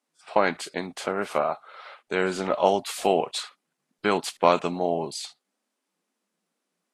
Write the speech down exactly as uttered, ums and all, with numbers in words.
point in Tarifa, there is an old fort built by the Moors.